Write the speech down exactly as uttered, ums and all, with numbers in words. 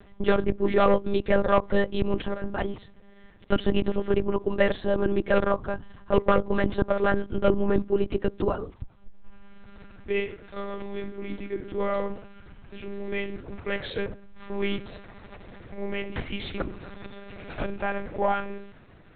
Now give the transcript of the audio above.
Jordi Pujol, Miquel Roca i Montserrat Valls. Tot seguit us oferim una conversa amb en Miquel Roca, el qual comença parlant del moment polític actual. Bé, el moment polític actual és un moment complex, fluid, un moment difícil, en tant en quant